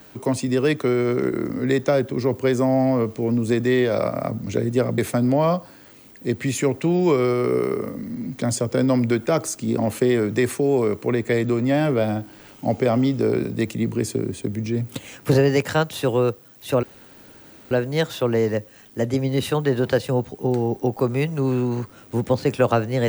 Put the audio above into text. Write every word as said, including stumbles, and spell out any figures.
Considérer que l'État est toujours présent pour nous aider à, j'allais dire, à des fins de mois, et puis surtout euh, qu'un certain nombre de taxes qui ont fait défaut pour les Calédoniens ben, ont permis de, d'équilibrer ce, ce budget. Vous avez des craintes sur, sur l'avenir, sur les, la diminution des dotations aux, aux, aux communes, ou vous pensez que leur avenir est